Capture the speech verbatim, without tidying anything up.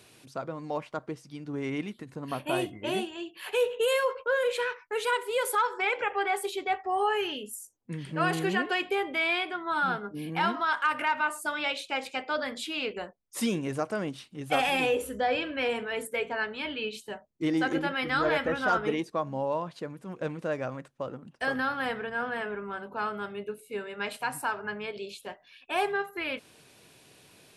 sabe? A morte tá perseguindo ele, tentando matar ei, ele. Ei, ei, ei, eu, eu, já, eu já vi, eu salvei pra poder assistir depois. Uhum. Eu acho que eu já tô entendendo, mano. Uhum. É uma, a gravação e a estética é toda antiga? Sim, exatamente. exatamente. É, esse daí mesmo, esse daí tá na minha lista. Ele, Só que eu também não lembro o nome. Xadrez com a morte, é muito, é muito legal, muito foda, muito foda. Eu não lembro, não lembro, mano, qual é o nome do filme, mas tá salvo na minha lista. Ei, meu filho.